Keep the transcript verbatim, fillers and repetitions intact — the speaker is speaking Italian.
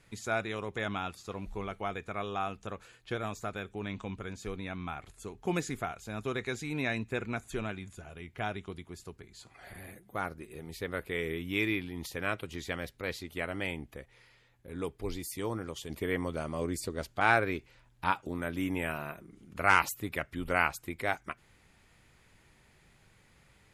commissaria europea Malmström, con la quale tra l'altro c'erano state alcune incomprensioni a marzo. Come si fa, senatore Casini, a internazionalizzare il carico di questo peso? Eh, guardi, eh, mi sembra che ieri in Senato ci siamo espressi chiaramente. Eh, l'opposizione, lo sentiremo da Maurizio Gasparri, ha una linea drastica, più drastica, ma